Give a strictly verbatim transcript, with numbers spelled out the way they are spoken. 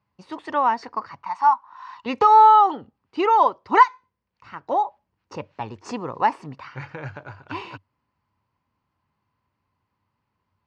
쑥스러워하실 것 같아서 일동 뒤로 돌아! 하고 재빨리 집으로 왔습니다.